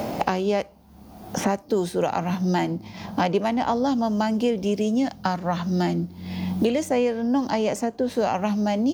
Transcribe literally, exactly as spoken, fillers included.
ayat satu surah Ar-Rahman, ha, di mana Allah memanggil dirinya Ar-Rahman. Bila saya renung ayat satu surah Ar-Rahman ni,